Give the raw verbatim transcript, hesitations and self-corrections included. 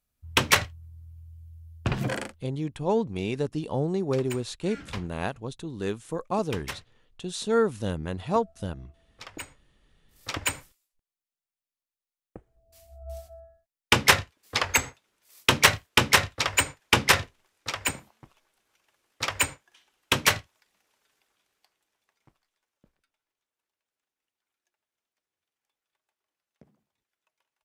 And you told me that the only way to escape from that was to live for others, to serve them and help them.